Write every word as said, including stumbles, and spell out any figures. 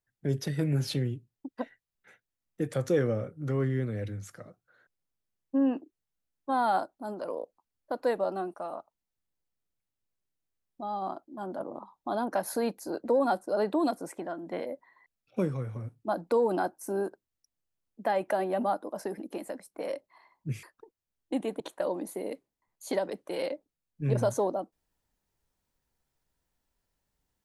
めっちゃ変な趣味。え、例えば、どういうのやるんですか？うん。まあ、なんだろう。例えばなんか、まあ、なんだろうな。まあなんかスイーツ、ドーナツ、あれドーナツ好きなんで、はいはいはい。まあドーナツ代官山とかそういうふうに検索して、で、出てきたお店調べて、良さうん。そうだ